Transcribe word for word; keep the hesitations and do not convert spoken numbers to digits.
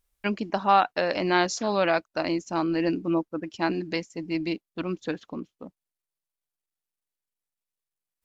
Sanırım ki daha e, enerjisel olarak da insanların bu noktada kendini beslediği bir durum söz konusu.